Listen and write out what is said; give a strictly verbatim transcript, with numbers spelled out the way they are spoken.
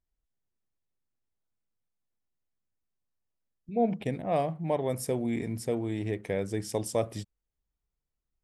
ممكن اه مرة نسوي نسوي هيك زي صلصات.